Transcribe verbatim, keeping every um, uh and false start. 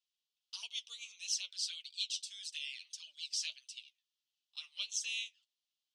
I'll be bringing this episode each Tuesday until week seventeen. On Wednesday,